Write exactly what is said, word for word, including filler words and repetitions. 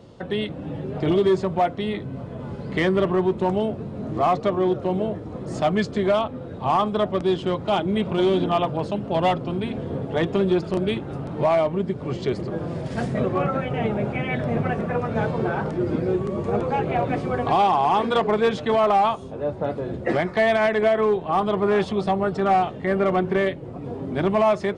Telugu Desam party కేంద్ర ప్రభుత్వము రాష్ట్ర ప్రభుత్వము సమిష్టిగా ఆంధ్రప్రదేశ్ యొక్క అన్ని ప్రయోజనాల కోసం పోరాడుతుంది, ప్రయత్నం చేస్తుంది, వారి అభివృద్ధి కృషి చేస్తుంది. ఆంధ్రప్రదేశ్కి వాళ్ళ వెంకయ్య నాయుడు గారు ఆంధ్రప్రదేశ్కు సంబంధించిన కేంద్ర మంత్రి, నిర్మలా సీతారామన్